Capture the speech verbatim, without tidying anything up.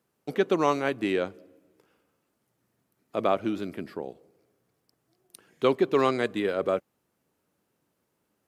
Don't get the wrong idea about who's in control. Don't get the wrong idea about